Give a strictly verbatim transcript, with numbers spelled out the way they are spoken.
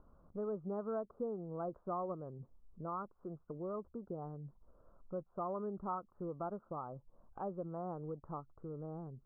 There was never a king like Solomon, not since the world began. But Solomon talked to a butterfly as a man would talk to a man.